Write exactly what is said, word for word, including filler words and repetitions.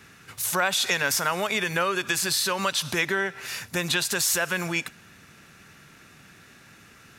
fresh in us. And I want you to know that this is so much bigger than just a seven-week